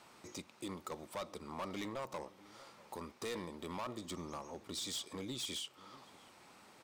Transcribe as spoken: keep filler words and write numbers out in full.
in Kabupaten Mandeling Natal, contained in the Monthly Journal of Disease Analysis